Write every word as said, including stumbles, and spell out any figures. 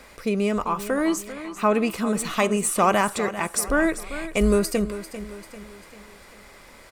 premium offers, how to become a highly sought after expert, and most important